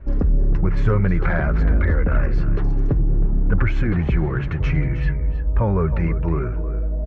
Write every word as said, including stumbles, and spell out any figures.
With so mmany paths to paradise, the pursuit is yours to choose. Polo Deep Blue.